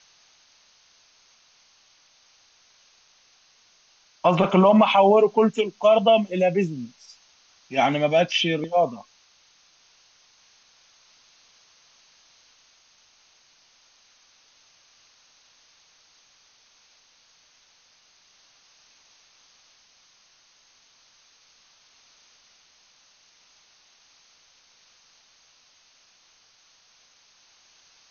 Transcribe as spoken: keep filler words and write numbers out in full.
قصدك اللي هم حولوا كرة القدم الى بيزنس، يعني ما بقتش رياضة.